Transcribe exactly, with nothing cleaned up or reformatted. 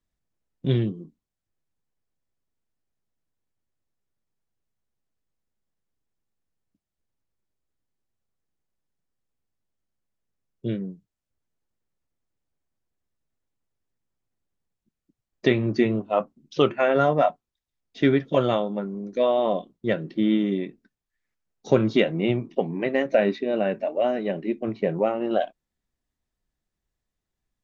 อืมอืมจริงๆครับสุดท้ายแล้วแบบชีวิตคนเรามันก็อย่างที่คนเขียนนี่ผมไม่แน่ใจชื่ออะไรแต่ว่าอย่างที่คนเขียนว่านี่แหละ